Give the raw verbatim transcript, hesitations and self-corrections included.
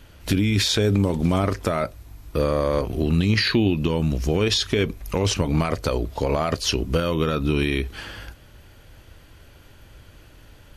trideset sedmog marta u Nišu u Domu vojske, osmog marta u Kolarcu u Beogradu i